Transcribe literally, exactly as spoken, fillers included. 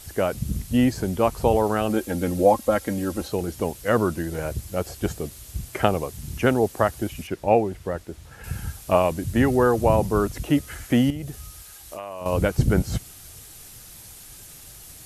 It's got geese and ducks all around it, and then walk back into your facilities. Don't ever do that. That's just a kind of a general practice you should always practice. Uh, be aware of wild birds. Keep feed uh, that's been